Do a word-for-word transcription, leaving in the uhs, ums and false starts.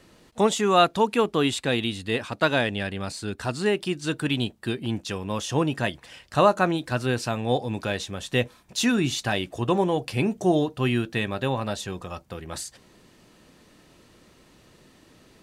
今週は東京都医師会理事で幡ヶ谷にあります和江キッズクリニック院長の小児科医川上和江さんをお迎えしまして、注意したい子どもの健康というテーマでお話を伺っております。